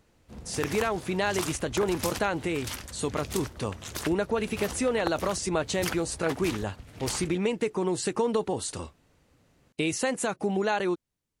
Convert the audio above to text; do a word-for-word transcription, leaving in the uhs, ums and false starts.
Servirà un finale di stagione importante e, soprattutto, una qualificazione alla prossima Champions tranquilla, possibilmente con un secondo posto. E senza accumulare